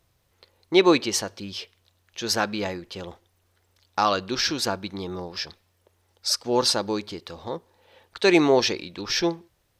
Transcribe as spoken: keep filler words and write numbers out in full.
Nebojte sa tých, čo zabíjajú telo, ale dušu zabiť nemôžu. Skôr sa bojte toho, ktorý môže i dušu,